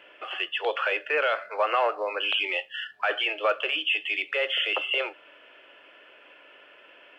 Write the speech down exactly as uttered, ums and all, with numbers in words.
от Хайтера в аналоговом режиме один, два, три, четыре, пять, шесть, семь.